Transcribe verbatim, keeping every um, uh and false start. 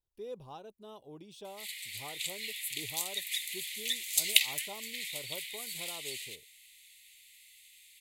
તે ભારતના ઓડિશા, ઝારખંડ, બિહાર, સિક્કિમ અને આસામની સરહદ પણ ધરાવે છે.